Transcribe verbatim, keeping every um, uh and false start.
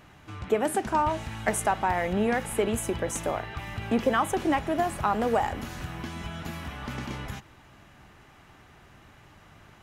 Give us a call or stop by our New York City Superstore. You can also connect with us on the web.